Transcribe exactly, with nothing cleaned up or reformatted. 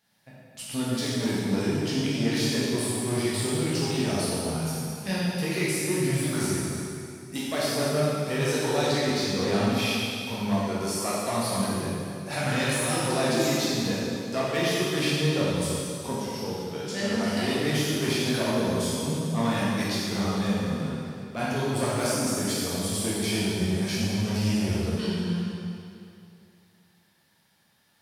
Tutunabilecek mi bunları? Çünkü yarış temposu projeksiyonları çok iyi aslında bazen. Evet. Tek eksiği de düzlük hızı. İlk başta zaten Perez'e kolayca geçildi o yanlış konumlandırdı starttan sonra bile. Hemen yarısına kolayca geçildi. Daha beş tur peşinde kalıyorsun. Konuşmuş olduk böylece. Evet. beş tur peşinde kalıyorsun. Ama yani geçildi anlayamadım. Bence o uzaklaşsın istemişti. Ama sürekli şey dedi. Yaşım bununla iyi diyordu.